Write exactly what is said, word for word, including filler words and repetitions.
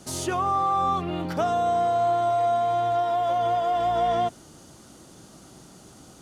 胸口。